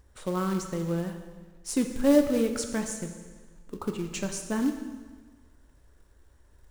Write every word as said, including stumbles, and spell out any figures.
Full eyes they were, superbly expressive, but could you trust them?